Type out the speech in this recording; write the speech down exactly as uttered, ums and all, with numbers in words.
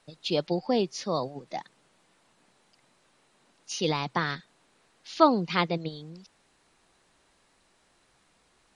绝不会错误的。起来吧，奉他的名。